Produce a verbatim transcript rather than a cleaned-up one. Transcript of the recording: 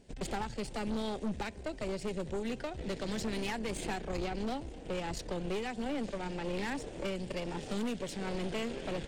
Estaba gestando un pacto que ayer se hizo público de cómo se venía desarrollando eh, a escondidas, ¿no? Y entre bambalinas, entre Amazon y personalmente para el